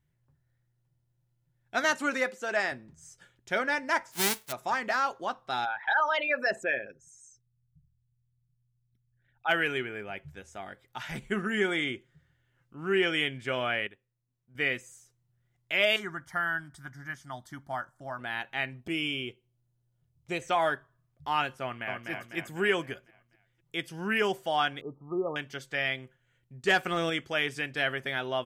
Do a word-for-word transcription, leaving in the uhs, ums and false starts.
And that's where the episode ends. Tune in next week to find out what the hell any of this is. I really, really liked this arc. I really, really enjoyed this. A, return to the traditional two-part format, and B, this arc on its own merits. It's, it's, it's real good. It's real fun. It's real interesting. Definitely plays into everything I love